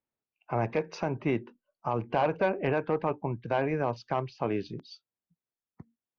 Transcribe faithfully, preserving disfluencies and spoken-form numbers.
En aquest sentit, el Tàrtar era tot el contrari dels Camps Elisis.